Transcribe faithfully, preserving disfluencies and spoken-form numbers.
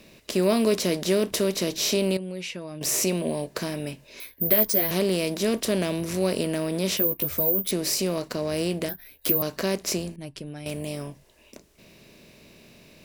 Kiwango cha joto cha chini mwisho wa msimu wa ukame. Data ya hali ya joto na mvua inaonyesha utofauti usio wa kawaida kiwakati na kimaeneo.